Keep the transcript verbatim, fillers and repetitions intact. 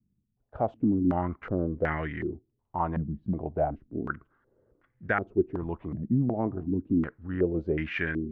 customer long-term value on every single dashboard. That's what you're looking at. You're no longer looking at realization.